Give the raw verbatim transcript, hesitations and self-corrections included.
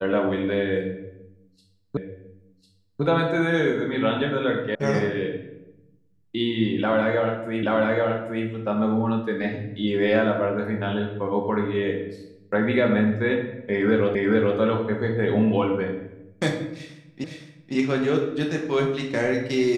la build de, justamente de, de mi Ranger del arquero. Claro. eh, y la verdad que ahora estoy, la verdad que ahora estoy disfrutando como no tenés idea la parte final del juego porque prácticamente he derrotado, he derrotado a los jefes de un golpe. Viejo, yo, yo te puedo explicar que